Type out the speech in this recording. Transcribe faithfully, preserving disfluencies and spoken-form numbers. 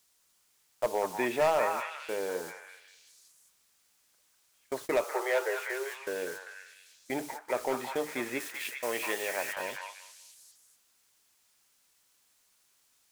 Ah bon, déjà, hein, c'est... je pense que la première des choses, c'est une... la condition physique en général. Hein.